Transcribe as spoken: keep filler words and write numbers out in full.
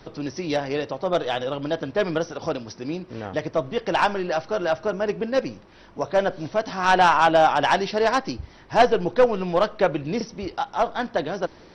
التونسيه هي تعتبر يعني رغم انها تنتمي لمدرسه الاخوان المسلمين، نعم. لكن تطبيق العملي لافكار لافكار مالك بن نبي، وكانت منفتحه على على على علي شريعتي. هذا المكون المركب النسبي انتج هذا